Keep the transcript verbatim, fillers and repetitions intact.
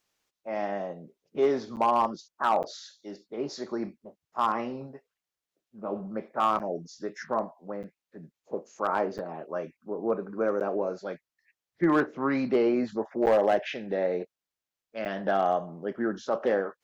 and his mom's house is basically behind the McDonald's that Trump went to put fries at, like whatever that was, like two or three days before election day. And um, like we were just up there